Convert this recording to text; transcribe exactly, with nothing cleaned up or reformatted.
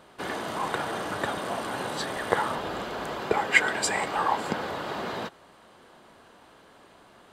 Dark shirt his angler off.